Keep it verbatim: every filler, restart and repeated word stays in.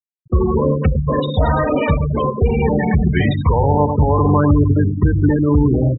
Військова форма і дисциплінує.